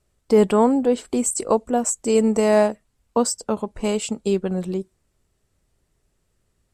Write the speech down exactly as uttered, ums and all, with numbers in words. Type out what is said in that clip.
Der Don durchfließt die Oblast, die in der osteuropäischen Ebene liegt.